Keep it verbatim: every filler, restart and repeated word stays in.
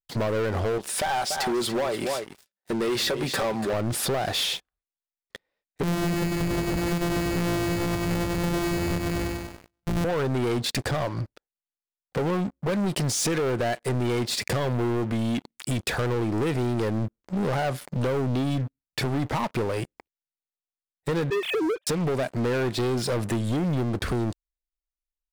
mother, and hold fast to his wife, and they shall become one flesh. More in the age to come. But when, when we consider that in the age to come we will be eternally living and we will have no need to repopulate. In addition, the symbol that marriage is of the union between